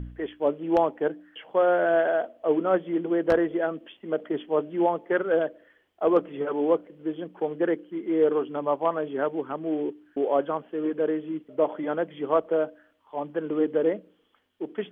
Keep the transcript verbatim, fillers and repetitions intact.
پێشوازی وان کرد خو ئەو ناژی لێ دەرێژی ئەم پشتیمە پێشوازی وان کرد ئەوەکیژ هەبوو وەک دەژن کۆنگرێکی ڕۆژنامەوانەژی هەبوو هەموو و ئاجانسێ وێ دەرێژی داخویانەکژی هاتە خواندن لێ دەرێ و پشت